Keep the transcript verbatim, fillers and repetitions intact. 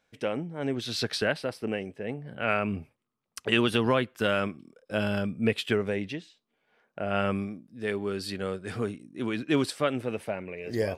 done, and it was a success. That's the main thing. Um, it was a right um, uh, mixture of ages. Um, there was, you know, there were, it was it was fun for the family as yeah. well.